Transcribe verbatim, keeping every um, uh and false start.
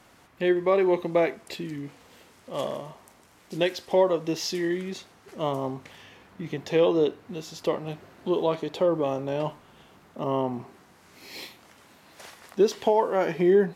Hey everybody, welcome back to uh, the next part of this series. Um, you can tell that this is starting to look like a turbine now. Um, this part right here